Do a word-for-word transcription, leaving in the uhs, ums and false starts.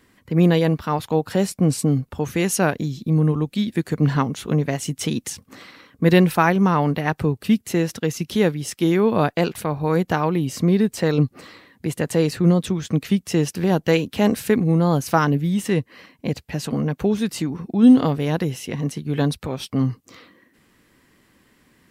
Det mener Jan Prausgaard Christensen, professor i immunologi ved Københavns Universitet. Med den fejlmargen, der er på kviktest, risikerer vi skæve og alt for høje daglige smittetal. Hvis der tages hundrede tusind kviktest hver dag, kan fem hundrede af svarene vise, at personen er positiv uden at være det, siger han til Jyllandsposten.